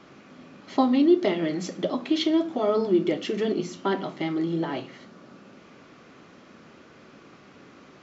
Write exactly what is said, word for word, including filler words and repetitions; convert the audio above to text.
For many parents, the occasional quarrel with their children is part of family life.